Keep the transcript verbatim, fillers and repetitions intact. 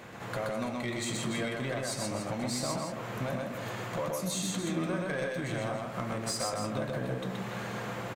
Caso não queira instituir a criação da comissão, né, pode-se instituir no decreto já anexado no decreto